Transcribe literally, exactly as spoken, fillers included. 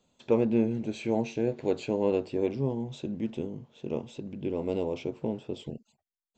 Ça permet de, de surenchérir pour être sûr euh, d'attirer le joueur, hein. C'est le but, euh, c'est leur- c'est le but de leur manœuvre à chaque fois, hein, de toute façon.